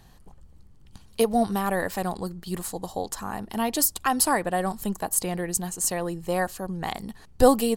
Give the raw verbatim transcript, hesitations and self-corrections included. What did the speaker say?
it won't matter if I don't look beautiful the whole time. And I just, I'm sorry, but I don't think that standard is necessarily there for men. Bill Gates